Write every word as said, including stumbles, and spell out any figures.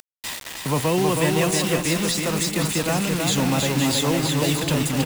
Vaovao avy any amin'ny tsy lehibe no sy taratsika ny fiarahana izao maraina izao olona efatra amin'ny